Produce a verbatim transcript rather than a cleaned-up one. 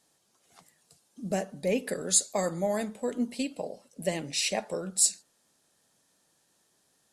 But bakers are more important people than shepherds.